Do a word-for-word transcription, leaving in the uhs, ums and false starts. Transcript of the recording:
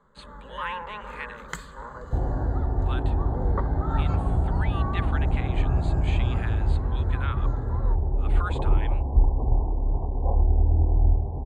blinding headaches. But in three different occasions, she has woken up. The first time